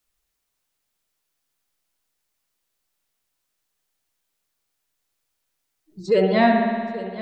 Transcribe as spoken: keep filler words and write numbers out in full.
Génial, génial.